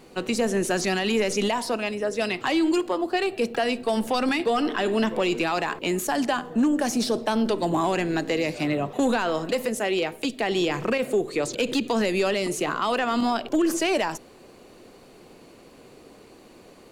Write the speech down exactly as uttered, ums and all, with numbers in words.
Noticias sensacionalistas, es decir, las organizaciones. Hay un grupo de mujeres que está disconforme con algunas políticas. Ahora, en Salta nunca se hizo tanto como ahora en materia de género. Juzgados, defensorías, fiscalías, refugios, equipos de violencia. Ahora vamos, pulseras.